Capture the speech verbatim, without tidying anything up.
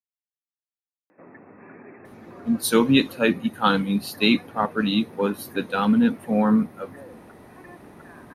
In Soviet-type economies, state property was the dominant form of